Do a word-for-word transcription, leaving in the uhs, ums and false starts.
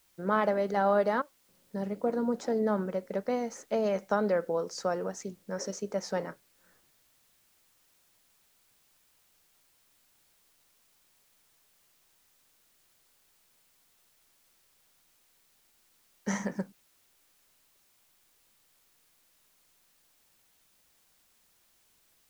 Marvel ahora. No recuerdo mucho el nombre, creo que es eh, Thunderbolts o algo así. No sé si te suena.